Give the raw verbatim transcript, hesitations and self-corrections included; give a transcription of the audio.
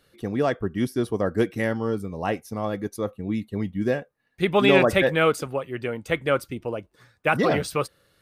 can we like produce this with our good cameras and the lights and all that good stuff? Can we, can we do that? People need you know, to like take that. notes of what you're doing. Take notes, people. Like that's yeah. what you're supposed to